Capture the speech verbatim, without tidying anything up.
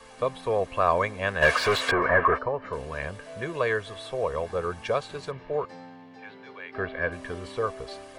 subsoil plowing and access to agricultural land, new layers of soil that are just as important as new acres added to the surface.